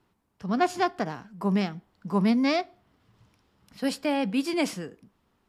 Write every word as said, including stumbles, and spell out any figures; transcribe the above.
友達だったらごめん、ごめんね。そしてビジネス